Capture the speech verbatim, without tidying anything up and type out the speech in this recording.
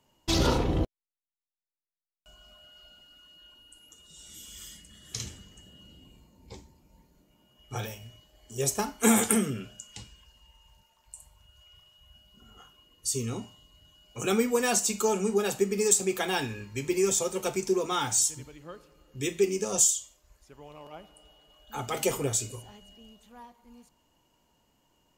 Vale, ¿ya está? Sí, ¿no? Hola, muy buenas chicos, muy buenas, bienvenidos a mi canal, bienvenidos a otro capítulo más, bienvenidos a Parque Jurásico.